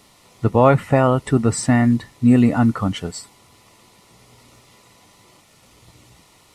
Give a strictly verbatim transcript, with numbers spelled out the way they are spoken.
The boy fell to the sand nearly unconscious.